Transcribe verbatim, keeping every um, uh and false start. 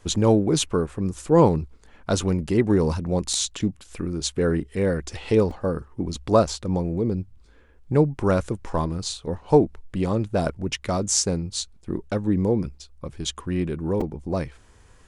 was no whisper from the throne, as when Gabriel had once stooped through this very air to hail her who was blessed among women. No breath of promise or hope beyond that which God sends through every moment of his created robe of life.